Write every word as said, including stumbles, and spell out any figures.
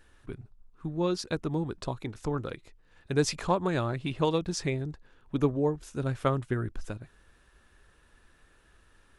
who was at the moment talking to Thorndyke, and as he caught my eye, he held out his hand with a warmth that I found very pathetic.